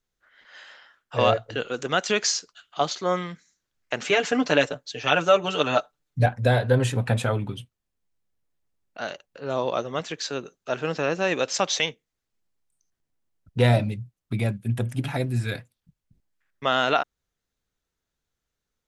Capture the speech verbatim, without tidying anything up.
هو آه، ذا ماتريكس اصلا كان فيه ألفين وثلاثة، بس مش عارف ده اول جزء ولا لا. لا، ده ده مش ما كانش اول جزء. آه، لو ذا ماتريكس ألفين وثلاثة يبقى تسعة وتسعين. جامد بجد، انت بتجيب الحاجات دي ازاي؟ ما لا،